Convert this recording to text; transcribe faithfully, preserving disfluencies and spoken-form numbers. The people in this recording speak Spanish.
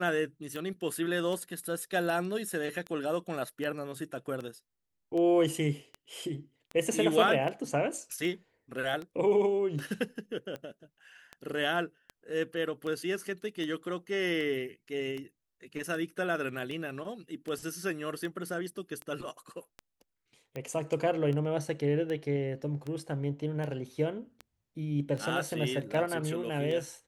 de Misión Imposible dos que está escalando y se deja colgado con las piernas, no sé si te acuerdes. Uy, sí. Esa escena fue Igual, real, ¿tú sabes? sí, real. Uy. Real. Eh, pero pues sí es gente que yo creo que, que, que es adicta a la adrenalina, ¿no? Y pues ese señor siempre se ha visto que está loco. Exacto, Carlos, y no me vas a creer de que Tom Cruise también tiene una religión y Ah, personas se me sí, la acercaron a mí una cienciología. vez